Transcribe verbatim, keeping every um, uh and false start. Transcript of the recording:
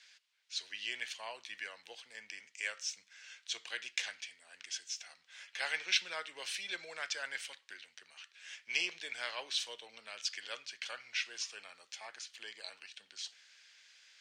So wie jene Frau, die wir am Wochenende in Erzen zur Prädikantin eingesetzt haben. Karin Rischmüller hat über viele Monate eine Fortbildung gemacht. Neben den Herausforderungen als gelernte Krankenschwester in einer Tagespflegeeinrichtung des